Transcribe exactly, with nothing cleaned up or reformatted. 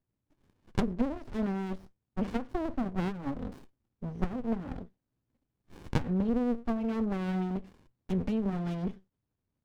But these owners, we have to look around right now, maybe going online and be willing